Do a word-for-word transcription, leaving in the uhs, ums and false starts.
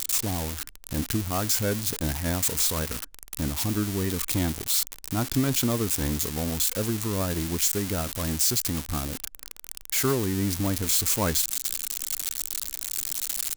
flour, and two hogsheads and a half of cider, and a hundred weight of candles, not to mention other things of almost every variety which they got by insisting upon it. Surely these might have sufficed.